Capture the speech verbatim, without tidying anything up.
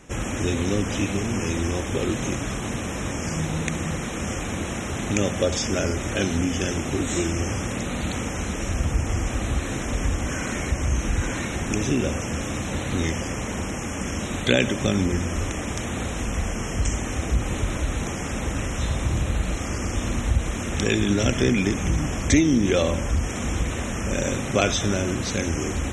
Regular chicken, regular quality. No personal ambition fulfillment. This is all. Yes. Try to convince. There is not a little tinge of uh, personal self.